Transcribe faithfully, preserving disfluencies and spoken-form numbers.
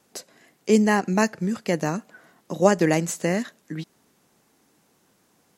Ena mac Murchada, roi de Leinster, lui